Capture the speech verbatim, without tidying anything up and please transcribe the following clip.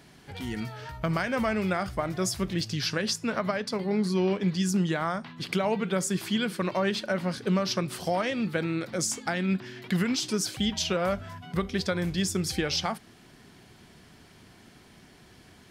gehen. Bei meiner Meinung nach waren das wirklich die schwächsten Erweiterungen so in diesem Jahr. Ich glaube, dass sich viele von euch einfach immer schon freuen, wenn es ein gewünschtes Feature wirklich dann in Die Sims vier schafft.